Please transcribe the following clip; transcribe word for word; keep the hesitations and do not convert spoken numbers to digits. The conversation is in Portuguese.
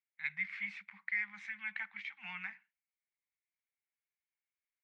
É difícil porque você meio que acostumou, né?